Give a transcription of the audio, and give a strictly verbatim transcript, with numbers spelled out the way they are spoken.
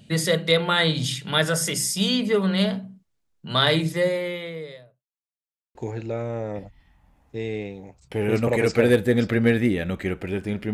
preço é até mais, mais acessível, né? Mas é. Coges la... eh, Pero puedes no quiero para pescar. perderte en el primer día, no quiero perderte en el primer